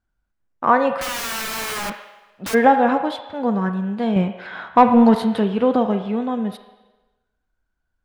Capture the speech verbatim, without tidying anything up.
아니 그 연락을 하고 싶은 건 아닌데 아 뭔가 진짜 이러다가 이혼하면 진